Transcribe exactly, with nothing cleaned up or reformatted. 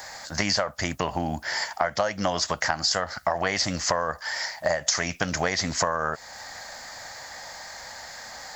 These are people who are diagnosed with cancer, are waiting for uh, treatment, waiting for